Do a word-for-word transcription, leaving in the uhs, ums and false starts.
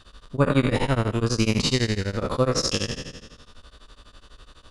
What you found was the interior of a cloister.